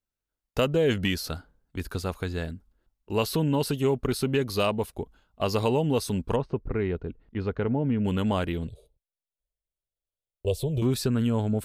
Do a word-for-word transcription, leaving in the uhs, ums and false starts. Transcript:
«Та де в біса?» – відказав хазяїн. «Ласун носить його при собі як забавку, а загалом Ласун просто приятель, і за кермом йому нема рівних». Ласун дивився на нього, мов